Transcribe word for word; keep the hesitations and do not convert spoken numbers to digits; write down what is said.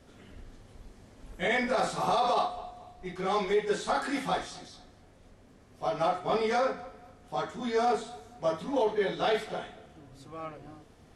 And the Sahaba Ikram made the sacrifices for not one year, for two years, but throughout their lifetime.